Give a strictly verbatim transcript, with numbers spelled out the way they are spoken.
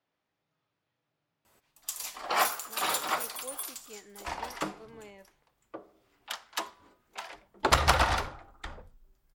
Котики на ВМФ.